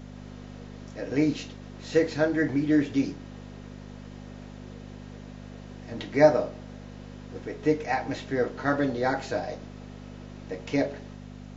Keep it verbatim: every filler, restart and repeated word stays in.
at least six hundred meters deep, and together with a thick atmosphere of carbon dioxide that kept